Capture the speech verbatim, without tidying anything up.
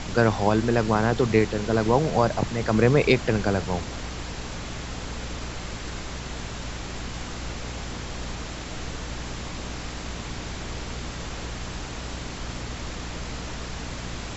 अगर हॉल में लगवाना है तो डेढ़ टन का लगवाऊँ और अपने कमरे में एक टन का लगवाऊँ।